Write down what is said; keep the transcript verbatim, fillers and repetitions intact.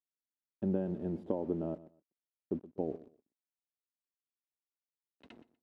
and then install the nut to the bolt.